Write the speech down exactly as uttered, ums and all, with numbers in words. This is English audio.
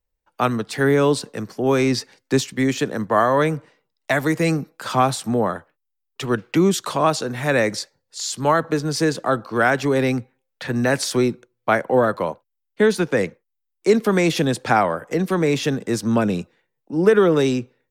On materials, employees, distribution, and borrowing, everything costs more. To reduce costs and headaches, smart businesses are graduating to NetSuite by Oracle. Here's the thing. Information is power. Information is money. Literally,